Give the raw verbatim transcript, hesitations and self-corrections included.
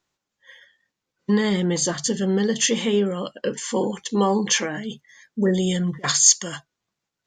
The name is that of a military hero at Fort Moultrie, William Jasper.